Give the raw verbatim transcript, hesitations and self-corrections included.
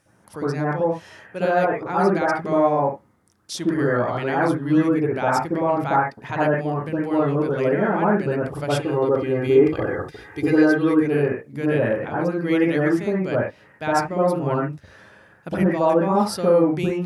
for example. But I, I was a basketball superhero. I mean, I was really good at basketball. In fact, had I more, been born a little bit later, I might have been a professional W N B A player because I was really good at, good at it. I wasn't great at everything, but basketball was one. I played volleyball, so being